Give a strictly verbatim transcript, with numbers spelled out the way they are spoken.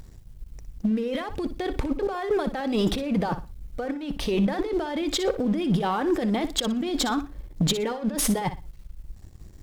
मेरा पुत्तर फुटबाल मता नहीं खेडदा, पर मैं खेडा दे बारे च उहदे ज्ञान कन्नै चंभे च जेड़ा ओह दसदा है।